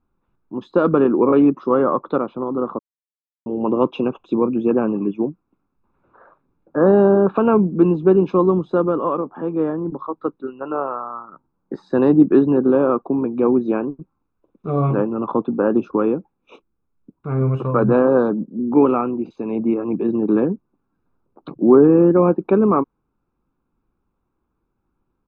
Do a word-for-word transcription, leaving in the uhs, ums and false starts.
المستقبل القريب شوية أكتر عشان أقدر أخطط وما أضغطش نفسي برضو زيادة عن اللزوم. أه فأنا بالنسبة لي إن شاء الله مستقبل أقرب حاجة، يعني بخطط إن أنا السنة دي بإذن الله أكون متجوز يعني، اه. لأن أنا خاطب بقالي شوية. ايوه ما شاء فده الله. جول عندي السنة دي يعني بإذن الله. ولو هتتكلم عن